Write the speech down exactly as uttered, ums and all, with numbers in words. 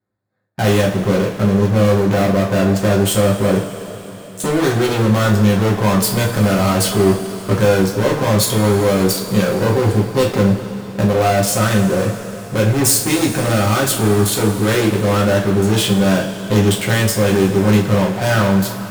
how you have to put it. I mean, there's no doubt about that. These guys are so athletic. So it really reminds me of Roquan Smith coming out of high school, because Roquan's story was, you know, locals who clipped him in the last signing day. But his speed coming out of high school was so great at the linebacker position that it just translated to when he put on pounds